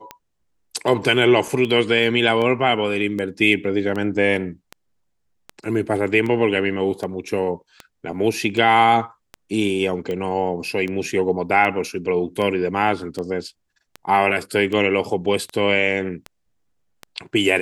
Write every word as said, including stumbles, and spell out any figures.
obtener los frutos de mi labor para poder invertir precisamente en, en mi pasatiempo, porque a mí me gusta mucho la música y aunque no soy músico como tal, pues soy productor y demás, entonces ahora estoy con el ojo puesto en pillar